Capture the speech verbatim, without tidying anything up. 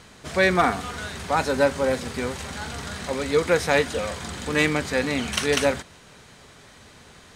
सबैमा पाँच हजार परेको थियो। अब एउटा साइज कुनैमा चाहिँ नि दुई हजार